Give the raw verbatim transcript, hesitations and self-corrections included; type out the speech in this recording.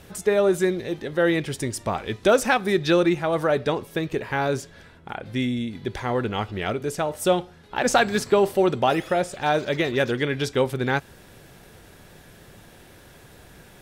Clydesdale is in a, a very interesting spot. It does have the agility, however, I don't think it has uh, the, the power to knock me out at this health, so I decided to just go for the body press as, again, yeah, they're going to just go for the nat.